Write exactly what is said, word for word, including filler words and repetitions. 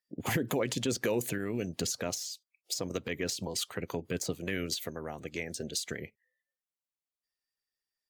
we're going to just go through and discuss some of the biggest, most critical bits of news from around the games industry.